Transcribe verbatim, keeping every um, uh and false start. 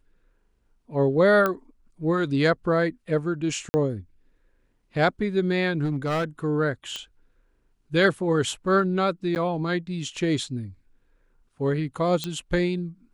Or where were the upright ever destroyed? Happy the man whom God corrects. Therefore spurn not the Almighty's chastening, for he causes pain